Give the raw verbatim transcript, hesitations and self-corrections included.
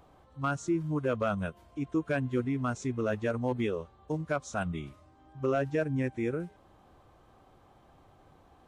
Masih muda banget, itu kan Jody masih belajar mobil, ungkap Sandi. Belajar nyetir?